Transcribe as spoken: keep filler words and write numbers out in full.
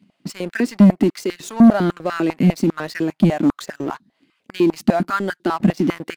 presidentiksi suoraan vaalin ensimmäisellä kierroksella. Niinistöä kannattaa presidentti